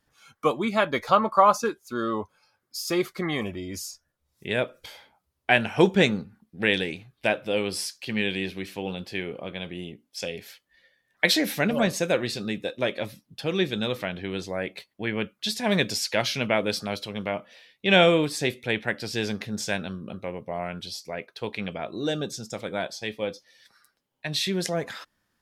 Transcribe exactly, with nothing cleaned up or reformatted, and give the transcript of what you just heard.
but we had to come across it through safe communities. Yep. And hoping, really, that those communities we fall into are going to be safe. Actually, a friend of mine said that recently, that like a totally vanilla friend who was like, we were just having a discussion about this, and I was talking about, you know, safe play practices and consent and, and blah, blah, blah, and just like talking about limits and stuff like that, safe words. And she was like,